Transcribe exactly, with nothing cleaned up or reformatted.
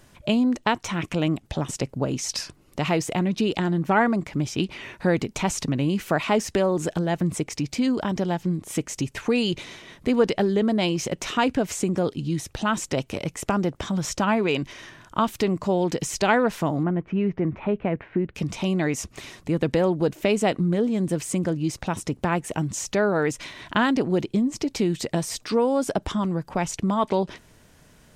aimed at tackling plastic waste. The House Energy and Environment Committee heard testimony for House Bills eleven sixty-two and eleven sixty-three. They would eliminate a type of single-use plastic, expanded polystyrene, often called styrofoam, and it's used in take-out food containers. The other bill would phase out millions of single-use plastic bags and stirrers, and it would institute a straws upon request model